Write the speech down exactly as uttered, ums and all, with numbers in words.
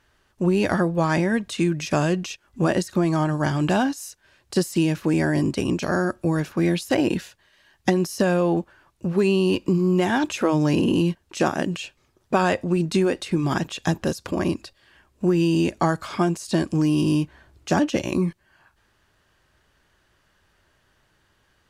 We are wired to judge what is going on around us to see if we are in danger or if we are safe. And so we naturally judge, but we do it too much at this point. We are constantly judging.